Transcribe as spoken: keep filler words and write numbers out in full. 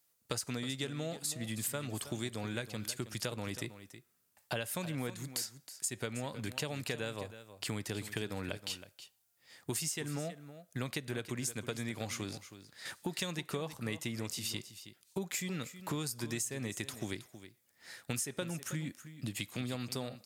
parce qu'on a eu également celui d'une femme retrouvée dans le lac un petit peu plus tard dans l'été. À la fin du mois d'août, c'est pas moins de quarante cadavres qui ont été récupérés dans le lac. Officiellement, l'enquête de la police n'a pas donné grand-chose. Aucun des corps n'a été identifié. Aucune cause de décès n'a été trouvée. On ne sait pas non plus depuis combien de temps